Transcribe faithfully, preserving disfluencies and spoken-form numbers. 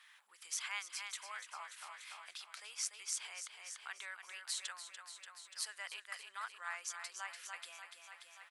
With his hands he tore it off, and he placed this head under a great stone, so that it could not rise into life again.